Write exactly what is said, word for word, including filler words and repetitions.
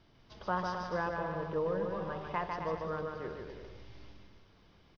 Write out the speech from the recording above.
Plastic wrap on the door, and my cat's about to run through.